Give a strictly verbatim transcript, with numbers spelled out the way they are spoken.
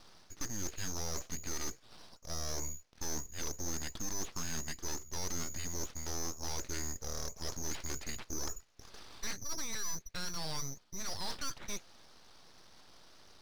It took me a few rounds to get it. Um, so, you know, believe me, kudos for you, because that is the most nerve-wracking uh, graduation to teach for. It really is, and, um, you know, I'll just take